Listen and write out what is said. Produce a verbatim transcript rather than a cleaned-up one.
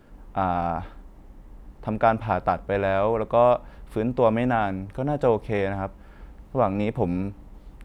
ทำการผ่าตัดไปแล้วแล้วก็ฟื้นตัวไม่นานก็น่าจะโอเคนะครับระหว่างนี้ผม